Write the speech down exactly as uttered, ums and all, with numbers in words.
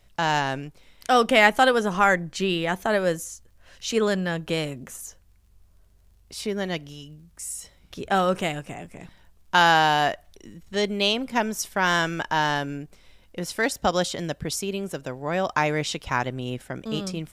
Um, okay, I thought it was a hard G. I thought it was Sheila Giggs. Sheila Giggs. Oh, okay, okay, okay. Uh, the name comes from, um, it was first published in the Proceedings of the Royal Irish Academy from mm. eighteen